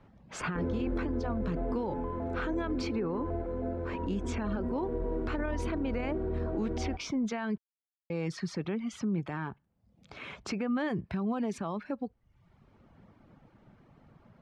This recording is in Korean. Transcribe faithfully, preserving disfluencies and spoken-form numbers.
사 기 판정받고 항암 치료 이 차 하고 팔월 삼일에 우측 신장 수술을 했습니다. 지금은 병원에서 회복